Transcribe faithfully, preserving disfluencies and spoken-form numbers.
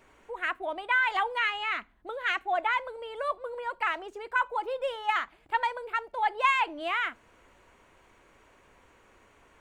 กูหาผัวไม่ได้แล้วไงอ่ะมึงหาผัวได้มึงมีลูกมึงมีโอกาสมีชีวิตครอบครัวที่ดีอ่ะทำไมมึงทำตัวแย่อย่างเงี้ย